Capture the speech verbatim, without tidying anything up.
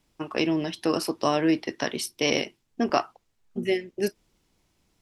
なんかいろんな人が外歩いてたりして、なんか全ずっ